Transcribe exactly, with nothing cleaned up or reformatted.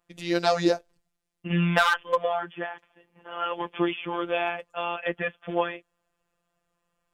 Do you know yet? Not Lamar Jackson. Uh, we're pretty sure that uh, at this point.